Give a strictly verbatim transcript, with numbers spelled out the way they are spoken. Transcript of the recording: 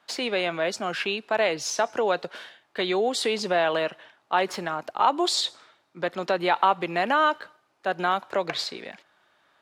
Sīvajiem, vai es no šī pareizi saprotu, ka jūsu izvēle ir aicināt abus, bet nu tad, ja abi nenāk, tad nāk progresīvie?